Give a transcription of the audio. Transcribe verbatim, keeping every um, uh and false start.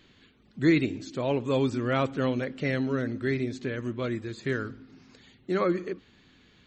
Greetings to all of those that are out there on that camera, and greetings to everybody that's here. You know,